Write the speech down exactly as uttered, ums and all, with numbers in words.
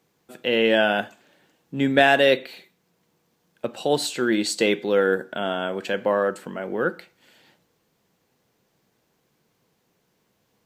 A uh, pneumatic upholstery stapler, uh, which I borrowed from my work.